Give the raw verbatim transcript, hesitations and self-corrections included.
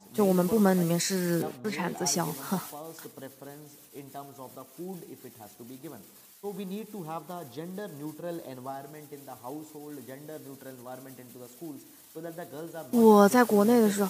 就我们部门里面是自产自销。So we need to have the gender neutral environment in the household, gender neutral environment into the schools, so that the girls are. 我在国内的时候